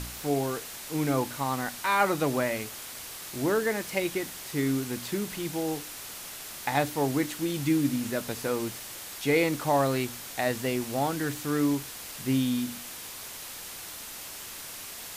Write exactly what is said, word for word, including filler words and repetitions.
for Uno Connor out of the way. We're going to take it to the two people as for which we do these episodes, Jay and Carly, as they wander through the